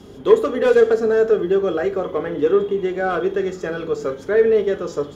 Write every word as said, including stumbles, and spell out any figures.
दोस्तों वीडियो अगर पसंद आया तो वीडियो को लाइक और कमेंट जरूर कीजिएगा। अभी तक इस चैनल को सब्सक्राइब नहीं किया तो सब्सक्राइब